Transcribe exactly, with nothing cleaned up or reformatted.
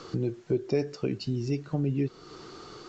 ne peut être utilisé qu'en milieu